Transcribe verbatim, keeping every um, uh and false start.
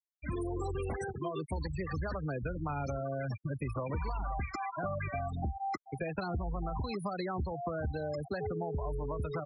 Nou, dat vond ik zich gezellig met haar, maar uh, het is wel weer klaar. Uh, ik kreeg trouwens nog een goede variant op uh, de slechte mop over wat er zou